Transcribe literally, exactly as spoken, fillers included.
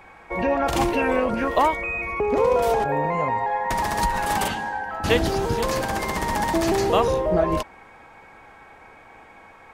Deux, on a trente euh, au bio. Oh oh merde. Tête, tête. Mort. Allez.